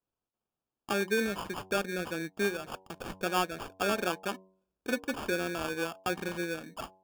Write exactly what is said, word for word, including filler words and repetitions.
Algunes cisternes antigues excavades a la roca proporcionen aigua als residents.